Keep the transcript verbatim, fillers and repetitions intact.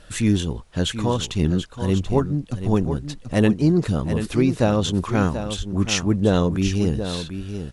refusal has cost him an important appointment and an income of three thousand crowns, which would now be his.